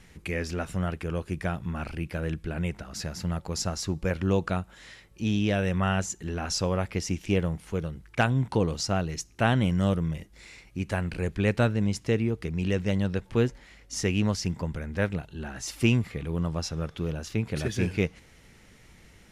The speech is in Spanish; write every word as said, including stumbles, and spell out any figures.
que es la zona arqueológica más rica del planeta. O sea, es una cosa súper loca. Y además las obras que se hicieron fueron tan colosales, tan enormes y tan repletas de misterio que miles de años después seguimos sin comprenderla. La Esfinge, luego nos vas a hablar tú de la Esfinge. La sí, Esfinge sí.